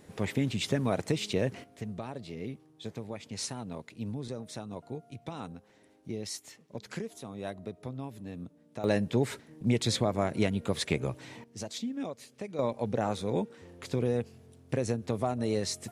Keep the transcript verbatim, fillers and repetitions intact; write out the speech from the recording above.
poświęcić temu artyście, tym bardziej, że to właśnie Sanok i Muzeum w Sanoku i pan jest odkrywcą jakby ponownym talentów Mieczysława Janikowskiego. Zacznijmy od tego obrazu, który prezentowany jest